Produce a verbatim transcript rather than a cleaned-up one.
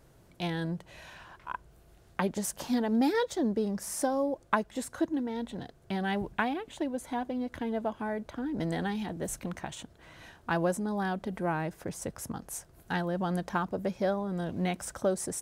And I just can't imagine being so, I just couldn't imagine it. And I, I actually was having a kind of a hard time. And then I had this concussion. I wasn't allowed to drive for six months. I live on the top of a hill, and the next closest